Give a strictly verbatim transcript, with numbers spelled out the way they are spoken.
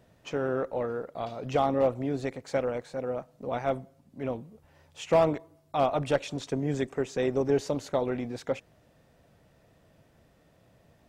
or uh, genre of music, et cetera, et cetera. Though I have, you know, strong uh, objections to music per se, though there's some scholarly discussion.